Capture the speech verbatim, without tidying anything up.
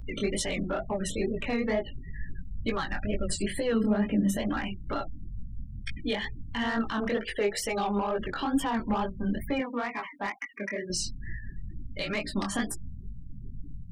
the same, but obviously with COVID you might not be able to do field work in the same way. But yeah, um, I'm going to be focusing on more of the content rather than the field work aspect because it makes more sense.